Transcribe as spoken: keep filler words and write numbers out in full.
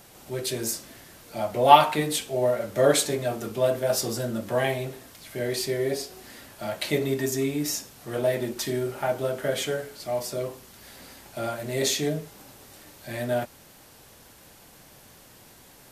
which is a blockage or a bursting of the blood vessels in the brain. It's very serious. Uh, kidney disease related to high blood pressure is also uh, an issue. And uh,